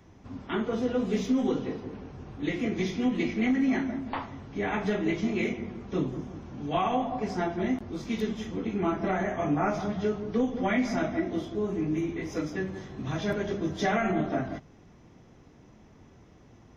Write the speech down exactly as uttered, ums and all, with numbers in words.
आमतौर से लोग विष्णु बोलते थे, लेकिन विष्णु लिखने में नहीं आता कि आप जब लिखेंगे तो वाव के साथ में उसकी जो छोटी मात्रा है और लास्ट में जो दो पॉइंट्स आते हैं उसको हिंदी संस्कृत भाषा का जो उच्चारण होता है